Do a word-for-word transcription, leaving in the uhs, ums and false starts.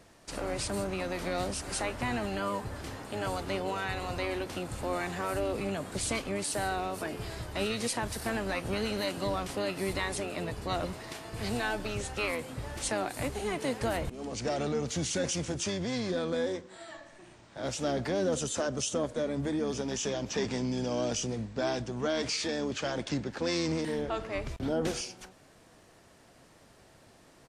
Or some of the other girls, because I kind of know, you know, what they want and what they're looking for and how to, you know, present yourself. And, and you just have to kind of, like, really let go and feel like you're dancing in the club and not be scared. So I think I did good. You almost got a little too sexy for T V, L A. That's not good. That's the type of stuff that in videos, and they say I'm taking, you know, us in a bad direction. We're trying to keep it clean here. Okay. You nervous?